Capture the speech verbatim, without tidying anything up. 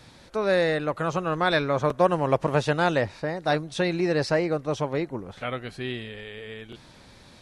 De los que no son normales, los autónomos, los profesionales, ¿eh? Sois líderes ahí con todos esos vehículos. Claro que sí. El...